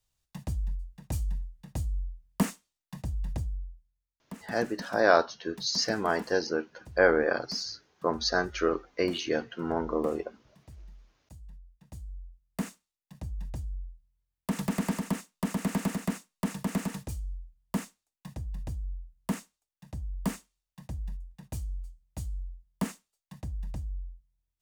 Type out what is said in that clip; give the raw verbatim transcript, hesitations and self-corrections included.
Habit high altitude semi-desert areas from Central Asia to Mongolia.